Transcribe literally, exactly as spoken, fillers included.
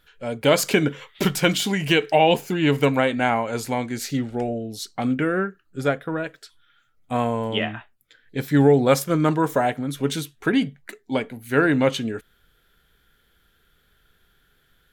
Uh, Gus can potentially get all three of them right now as long as he rolls under. Is that correct? Um, yeah. If you roll less than the number of fragments, which is pretty, like, very much in your